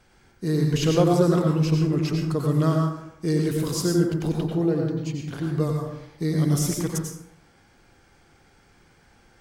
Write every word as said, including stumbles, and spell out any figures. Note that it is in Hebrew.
בשלב הזה אנחנו לא שומעים על שום כוונה לפרסם את פרוטוקול העדות שהתחיל בה הנשיא קצב.